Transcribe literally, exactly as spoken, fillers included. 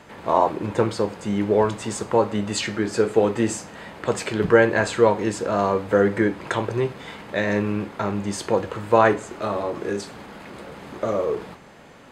um, in terms of the warranty support. The distributor for this particular brand, ASRock, is a very good company, and um, the support they provide um, is uh,